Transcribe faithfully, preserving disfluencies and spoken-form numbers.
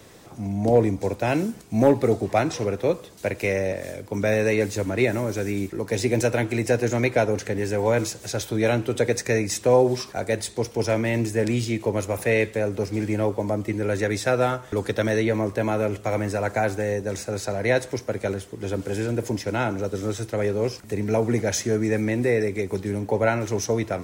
molt important, molt preocupant sobretot, perquè com bé deia el Josep Maria, no? És a dir, el que sí que ens ha tranquil·litzat és una mica doncs, que des de governs s'estudiaran tots aquests crèdits tous, aquests posposaments de l'I G I com es va fer pel dos mil dinou quan vam tindre la geavisada, el que també dèiem el tema dels pagaments de la C A S de, dels assalariats, doncs perquè les, les empreses han de funcionar. Nosaltres, els treballadors, tenim l'obligació evidentment de, de que continuem cobrant el seu sou i tal.